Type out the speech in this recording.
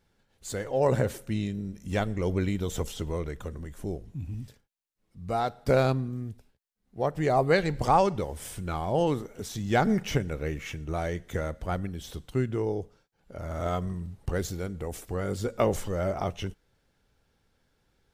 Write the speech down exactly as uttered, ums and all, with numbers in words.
They all have been young global leaders of the World Economic Forum. Mm-hmm. But um, what we are very proud of now, the young generation, like uh, Prime Minister Trudeau, um, President of, Brazil, of uh, Argentina,